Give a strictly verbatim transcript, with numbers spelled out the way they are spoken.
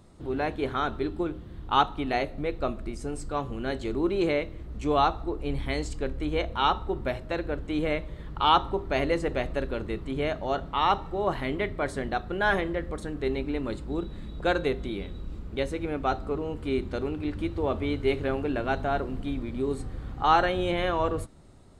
बोला कि हाँ बिल्कुल आपकी लाइफ में कंपटीशंस का होना ज़रूरी है, जो आपको इन्हेंस करती है, आपको बेहतर करती है, आपको पहले से बेहतर कर देती है और आपको हंड्रेड परसेंट अपना हंड्रेड परसेंट देने के लिए मजबूर कर देती है। जैसे कि मैं बात करूं कि तरुण गिल की, तो अभी देख रहे होंगे लगातार उनकी वीडियोस आ रही हैं और